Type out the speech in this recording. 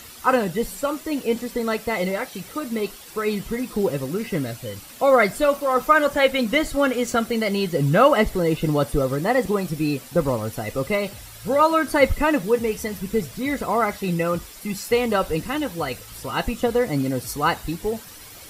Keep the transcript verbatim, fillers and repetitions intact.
I don't know, just something interesting like that, and it actually could make for a pretty cool evolution method. Alright, so for our final typing, this one is something that needs no explanation whatsoever, and that is going to be the Brawler type, okay? Brawler type kind of would make sense because gears are actually known to stand up and kind of like slap each other and, you know, slap people.